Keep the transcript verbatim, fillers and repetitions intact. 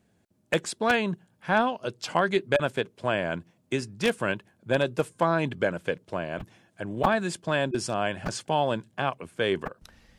Explain how a target benefit plan is different than a defined benefit plan and why this plan design has fallen out of favor.